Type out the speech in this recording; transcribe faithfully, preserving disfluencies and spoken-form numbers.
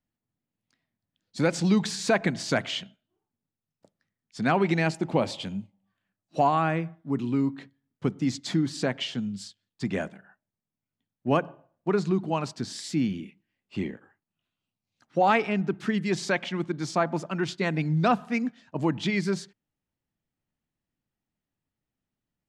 So that's Luke's second section. So now we can ask the question, why would Luke put these two sections together? What, what does Luke want us to see here? Why end the previous section with the disciples understanding nothing of what Jesus